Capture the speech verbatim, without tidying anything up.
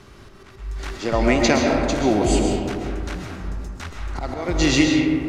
Geralmente é a parte do osso. Agora digite